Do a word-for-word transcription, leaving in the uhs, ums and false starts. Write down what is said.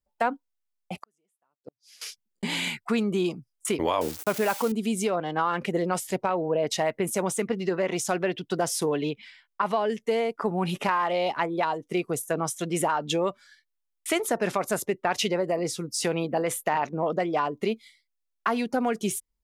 E così è stato. Quindi sì, wow. Proprio la condivisione, no? Anche delle nostre paure, cioè pensiamo sempre di dover risolvere tutto da soli. A volte comunicare agli altri questo nostro disagio, senza per forza aspettarci di avere delle soluzioni dall'esterno o dagli altri, aiuta moltissimo